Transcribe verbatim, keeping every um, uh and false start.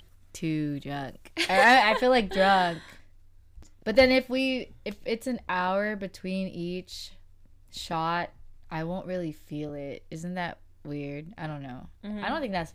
Too drunk. I, I feel like drunk. But then if we, if it's an hour between each shot, I won't really feel it. Isn't that weird? I don't know. Mm-hmm. I don't think that's